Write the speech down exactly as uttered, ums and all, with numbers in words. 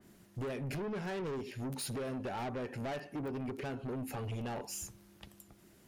Der grüne Heinrich wuchs während der Arbeit weit über den geplanten Umfang hinaus.